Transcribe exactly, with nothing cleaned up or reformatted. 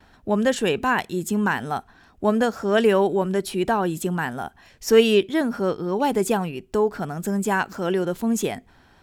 我们的水坝已经满了，我们的河流、我们的渠道已经满了，所以任何额外的降雨都可能增加河流的风险。